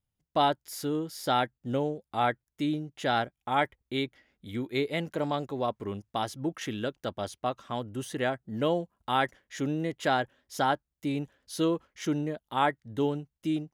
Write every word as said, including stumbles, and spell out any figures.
पांच स सात णव आठ तीन चार आठ एक युएएन क्रमांक वापरून पासबुक शिल्लक तपासपाक हांव दुसऱ्या णव आठ शुन्य चार सात तीन स शुन्य आठ दोन तीन